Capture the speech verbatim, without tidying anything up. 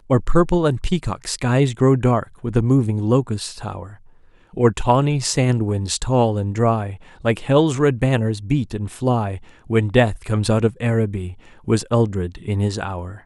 Or purple and peacock skies grow dark with a moving locust tower. Or tawny sand winds tall and dry, like hell's red banners beat and fly, when death comes out of Araby, was Eldred in his hour.